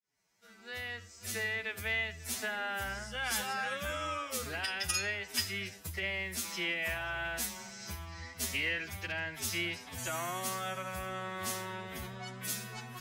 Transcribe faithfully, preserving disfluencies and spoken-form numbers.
De cerveza, salud, la resistencia y el transistor.